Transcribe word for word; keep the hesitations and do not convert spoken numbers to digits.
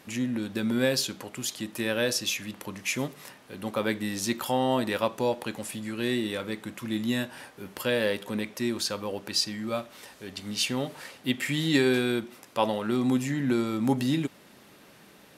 d'huile d'M E S pour tout ce qui est T R S et suivi de production, donc avec des écrans et des rapports préconfigurés et avec tous les liens prêts à être connectés au serveur O P C U A d'Ignition. Et puis, euh, pardon, le module mobile